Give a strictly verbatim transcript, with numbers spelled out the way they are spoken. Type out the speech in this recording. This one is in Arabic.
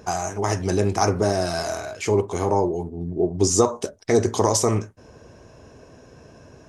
آه، الواحد ملان، انت عارف بقى شغل القاهره، و- وبالظبط كانت القاهره اصلا